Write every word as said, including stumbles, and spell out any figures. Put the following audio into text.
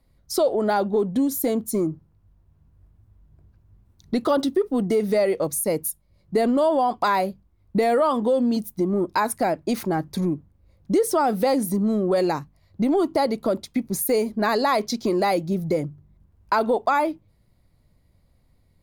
so una go do same thing. The country people dey very upset. Dem no wan kpai. Dem run go meet the moon ask am if na true. This one vex the moon wella. The moon tell the country people say na lie chicken lie give dem. I go kpai